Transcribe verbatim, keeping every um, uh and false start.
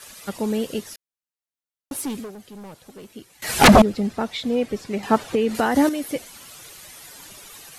इलाकों में एक सौ अस्सी लोगों की मौत हो गई थी। आयोजन पक्ष ने पिछले हफ्ते बारह में से